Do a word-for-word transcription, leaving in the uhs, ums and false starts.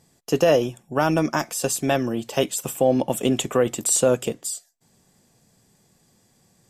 Today, random access memory takes the form of integrated circuits.